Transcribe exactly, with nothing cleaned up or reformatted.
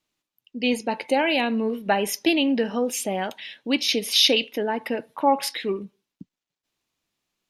These bacteria move by spinning the whole cell, which is shaped like a corkscrew.